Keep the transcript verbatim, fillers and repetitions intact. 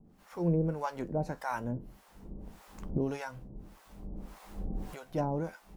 พรุ่งนี้มันวันหยุดราชการนั้นรู้หรือยังหยุดยาวด้วย